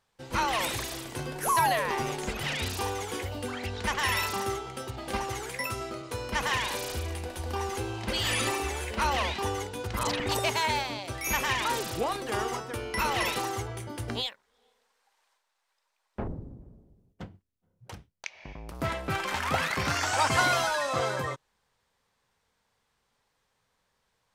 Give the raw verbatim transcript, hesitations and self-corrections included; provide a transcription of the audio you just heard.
Oh, so nice. Oh, okay. I wonder what they're... Oh, here. Whoa!